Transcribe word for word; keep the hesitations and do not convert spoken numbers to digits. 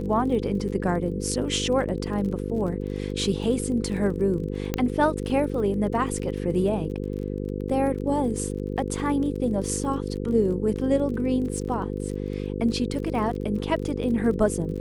wandered into the garden so short a time before, she hastened to her room and felt carefully in the basket for the egg. There it was, a tiny thing of soft blue with little green spots, and she took it out and kept it in her bosom.